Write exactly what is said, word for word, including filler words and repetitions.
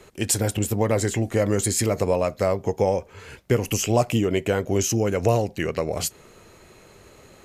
Itsenäistymistä voidaan siis lukea myös siis sillä tavalla, että koko perustuslaki on ikään kuin suoja valtiota vastaan.